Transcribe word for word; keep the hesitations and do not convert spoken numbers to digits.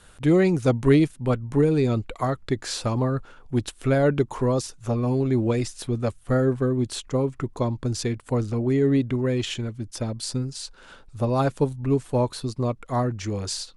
During the brief but brilliant Arctic summer, which flared across the lonely wastes with a fervor which strove to compensate for the weary duration of its absence, the life of Blue Fox was not arduous.